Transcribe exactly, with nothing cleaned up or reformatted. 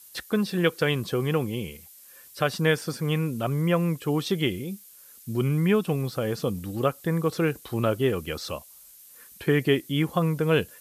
측근 실력자인 정인홍이 자신의 스승인 남명조식이 문묘종사에서 누락된 것을 분하게 여겨서 퇴계 이황 등을